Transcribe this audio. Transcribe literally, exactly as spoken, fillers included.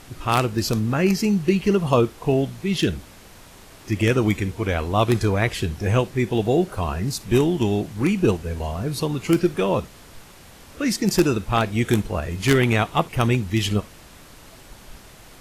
part of this amazing beacon of hope called Vision. Together we can put our love into action to help people of all kinds build or rebuild their lives on the truth of God. Please consider the part you can play during our upcoming Vision.